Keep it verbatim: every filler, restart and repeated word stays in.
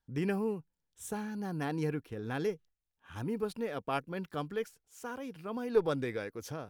दिनहुँ साना नानीहरू खेल्नाले हामी बस्ने अपार्टमेन्ट कम्प्लेक्स साह्रै रमाइलो बन्दै गएको छ।